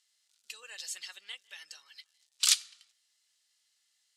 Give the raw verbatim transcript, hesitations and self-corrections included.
Dora doesn't have a neckband on.